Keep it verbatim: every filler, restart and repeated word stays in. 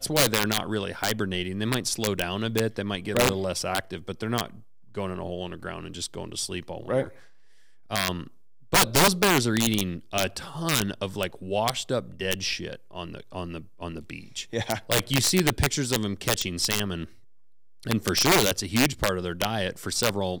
That's why they're not really hibernating. They might slow down a bit. They might get right. a little less active, but they're not going in a hole in the ground and just going to sleep all winter. Right. Um, but those bears are eating a ton of like washed up dead shit on the on the on the beach. Yeah. Like you see the pictures of them catching salmon, and for sure that's a huge part of their diet for several